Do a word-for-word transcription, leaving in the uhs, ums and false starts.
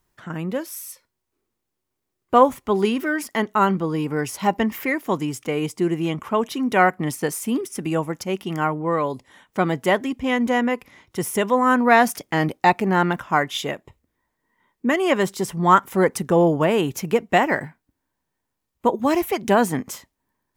kindness. Both believers and unbelievers have been fearful these days due to the encroaching darkness that seems to be overtaking our world, from a deadly pandemic to civil unrest and economic hardship. Many of us just want for it to go away, to get better. But what if it doesn't?